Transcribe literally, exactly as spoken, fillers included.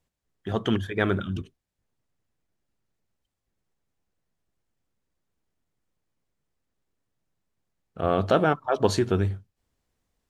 بيحطوا ملفيه جامد قوي. اه طبعا، حاجات بسيطه دي.